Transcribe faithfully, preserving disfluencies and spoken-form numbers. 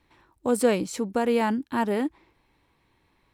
अजय सुब्बारयान आरो